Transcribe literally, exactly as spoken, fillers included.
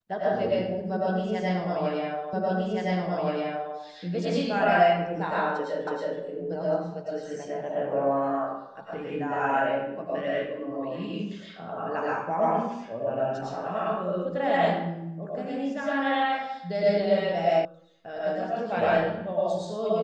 dato che i bambini si annoiano, i bambini si annoiano, invece di fare il calcio, eccetera, eccetera, che comunque da occupazione si andrebbero a, a brindare un po' bere con noi uh, l'acqua o l'aranciata, uh, potrei mh, organizzare delle, beh, uh, da far trovare un posto